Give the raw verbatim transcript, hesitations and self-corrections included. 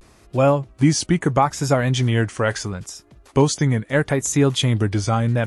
Well, these speaker boxes are engineered for excellence, boasting an airtight sealed chamber design that